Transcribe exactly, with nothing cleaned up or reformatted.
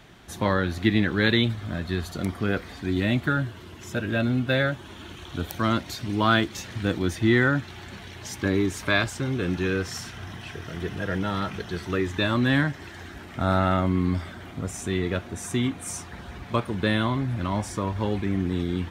As far as getting it ready, I just unclipped the anchor, set it down in there. The front light that was here stays fastened and just, I'm not sure if I'm getting that or not, but just lays down there. Um, let's see, I got the seats buckled down and also holding the